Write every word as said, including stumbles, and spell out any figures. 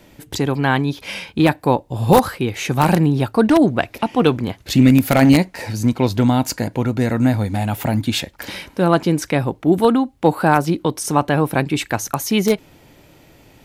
v přirovnáních jako hoch je švarný jako doubek a podobně. Příjmení Franěk vzniklo z domácké podoby rodného jména František. To je latinského původu, pochází od svatého Františka z Asízy.